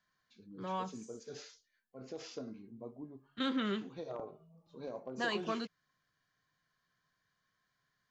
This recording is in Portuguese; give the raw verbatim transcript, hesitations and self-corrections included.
Nossa. Tipo assim, parecia, parecia sangue, um bagulho uhum. surreal. surreal. Parecia não, e quando... De...